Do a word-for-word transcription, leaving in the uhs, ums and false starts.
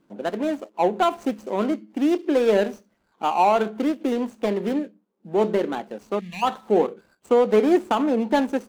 Okay, that means out of six, only three players uh, or three teams can win both their matches. So not four. So there is some inconsistency